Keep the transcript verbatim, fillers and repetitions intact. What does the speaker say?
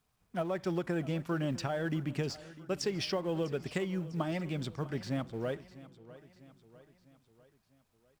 I like to look at a game for an entirety because let's say you struggle a little bit. The K U Miami game is a perfect example, right?